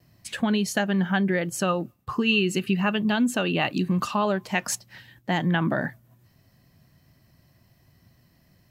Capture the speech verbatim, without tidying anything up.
twenty-seven hundred. So please, if you haven't done so yet, you can call or text that number.